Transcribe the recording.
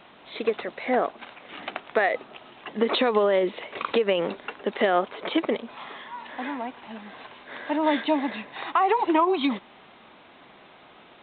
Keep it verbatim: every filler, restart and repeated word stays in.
she gets her pill. But the trouble is giving the pill to Tiffany. I don't like pills. I don't like jungle juice. I don't know you.